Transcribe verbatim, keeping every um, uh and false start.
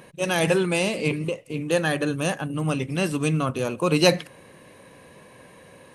Indian idol में Indian idol में अन्नू मलिक ने जुबिन नौटियाल को रिजेक्ट